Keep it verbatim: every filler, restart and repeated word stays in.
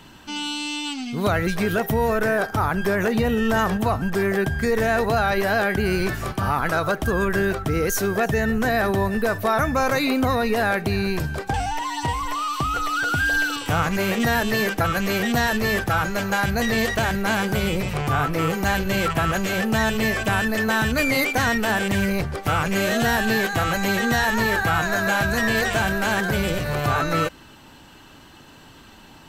வழியில போற ஆண்களை எல்லாம் வம்பிழுக்கிற வாயாடி ஆணவத்தோடு பேசுவதென்ன உங்க பரம்பரை நோயாடி தானே நானே தன்னே நானே தான நானே தானே தானே நானே தன்னே நானே தான நானே தானே தானே நானே தன்னே நானே தான நானே தானே தானே